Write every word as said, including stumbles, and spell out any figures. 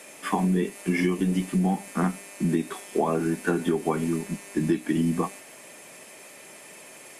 formait juridiquement un des trois États du Royaume des Pays-Bas.